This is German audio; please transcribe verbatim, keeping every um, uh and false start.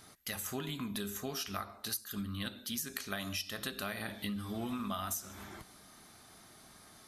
Der vorliegende Vorschlag diskriminiert diese kleinen Städte daher in hohem Maße.